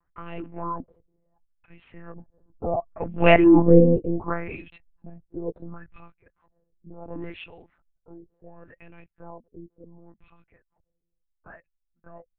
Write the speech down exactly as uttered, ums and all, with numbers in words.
I want, I said, uh, a wedding ring engraved. I felt in my pocket, not initials, I said, and I felt in some more pockets. But, but,